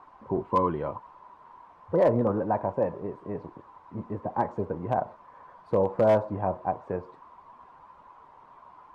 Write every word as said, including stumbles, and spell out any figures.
portfolio. But yeah, you know, like I said, it's, it's, it's the access that you have. So first you have access